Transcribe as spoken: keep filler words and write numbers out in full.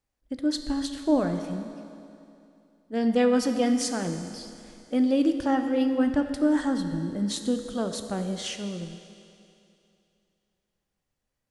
It was past four, I think. Then there was again silence, and Lady Clavering went up to her husband and stood close by his shoulder.